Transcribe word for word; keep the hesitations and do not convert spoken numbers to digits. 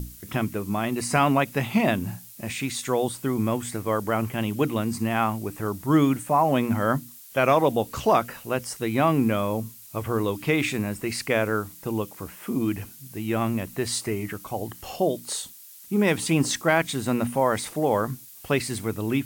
attempt of mine to sound like the hen as she strolls through most of our Brown County woodlands now with her brood following her. That audible cluck lets the young know of her location as they scatter to look for food. The young at this stage are called poults. You may have seen scratches on the forest floor, places where the leaf